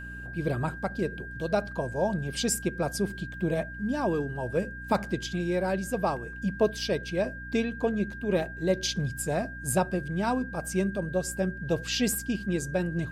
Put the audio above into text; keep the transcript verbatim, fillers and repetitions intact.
w ramach pakietu. Dodatkowo nie wszystkie placówki, które miały umowy, faktycznie je realizowały. I po trzecie, tylko niektóre lecznice zapewniały pacjentom dostęp do wszystkich niezbędnych